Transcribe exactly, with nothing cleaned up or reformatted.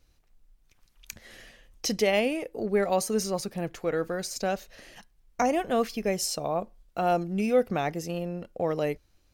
Today, we're also, this is also kind of Twitterverse stuff. I don't know if you guys saw, um, New York Magazine or like